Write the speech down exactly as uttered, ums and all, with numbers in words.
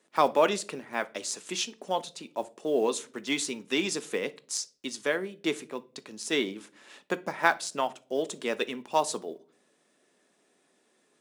How bodies can have a sufficient quantity of pores for producing these effects is very difficult to conceive, but perhaps not altogether impossible.